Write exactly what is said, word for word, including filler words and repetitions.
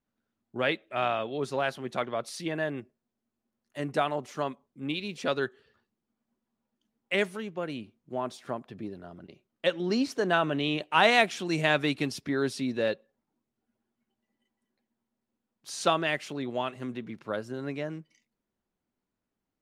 right? Uh, what was the last one we talked about? C N N and Donald Trump need each other. Everybody wants Trump to be the nominee, at least the nominee. I actually have a conspiracy that some actually want him to be president again.